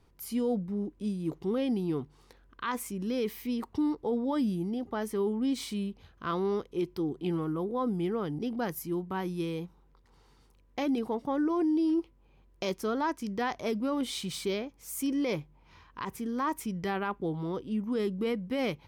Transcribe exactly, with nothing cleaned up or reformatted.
tí ó bu iyì kún ènìyàn. A sì lè fi kún owó yìí nípasẹ̀ oríṣi àwọn ètò ìrànlọ́wọ́ mìíràn nígbà tí ó bá yẹ. Ẹnìkọ̀ọ̀kan ló ní ẹ̀tọ́ láti dá ẹgbẹ́ òṣìṣẹ́ sílẹ̀ àti láti darapọ̀ mọ́ irú ẹgbẹ́ bẹ́ẹ̀